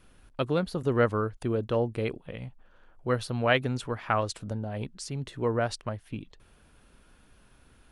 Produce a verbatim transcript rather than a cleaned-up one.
A glimpse of the river through a dull gateway, where some wagons were housed for the night, seemed to arrest my feet.